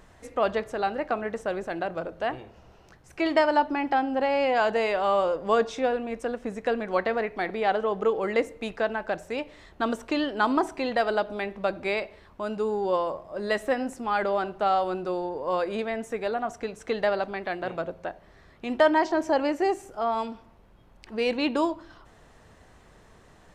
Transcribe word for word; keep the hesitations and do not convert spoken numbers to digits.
Projects ಎಲ್ಲ ಅಂದರೆ community service under ಬರುತ್ತೆ. ಸ್ಕಿಲ್ ಡೆವಲಪ್ಮೆಂಟ್ ಅಂದರೆ ಅದೇ ವರ್ಚುವಲ್ ಮೀಟ್ಸ್ ಅಲ್ಲ physical meet what ever it ಮಾಡಿ ಬಿ ಯಾರಾದರೂ ಒಬ್ಬರು ಒಳ್ಳೆ ಸ್ಪೀಕರ್ನ ಕರೆಸಿ ನಮ್ಮ ಸ್ಕಿಲ್ ನಮ್ಮ ಸ್ಕಿಲ್ ಡೆವಲಪ್ಮೆಂಟ್ ಬಗ್ಗೆ ಒಂದು ಲೆಸನ್ಸ್ ಮಾಡೋ ಅಂಥ ಒಂದು ಈವೆಂಟ್ಸಿಗೆಲ್ಲ ನಾವು ಸ್ಕಿಲ್ ಸ್ಕಿಲ್ ಡೆವಲಪ್ಮೆಂಟ್ ಅಂಡರ್ ಬರುತ್ತೆ. International services where we do